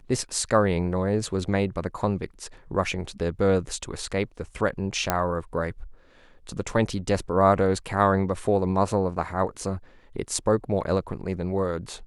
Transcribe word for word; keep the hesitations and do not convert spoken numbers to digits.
This scurrying noise was made by the convicts rushing to their berths to escape the threatened shower of grape. To the twenty desperadoes cowering before the muzzle of the howitzer, it spoke more eloquently than words.